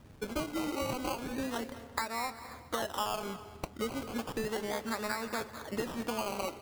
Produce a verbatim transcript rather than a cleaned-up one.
This is something I'm not really like at all, but um, this is the student one time, and I was like, this is the one I'm like,